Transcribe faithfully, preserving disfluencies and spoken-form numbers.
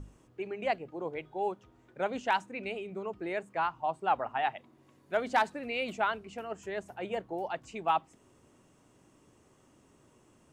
Team India के पूर्व head coach Ravi Shastri ने इन दोनों प्लेयर्स का हौसला बढ़ाया है। रवि शास्त्री ने ईशान किशन और श्रेयस अय्यर को अच्छी वापसी